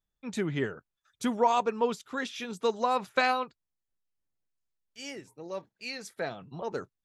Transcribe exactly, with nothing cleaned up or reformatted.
to here. To Rob and most Christians, the love found is, the love is found. Mother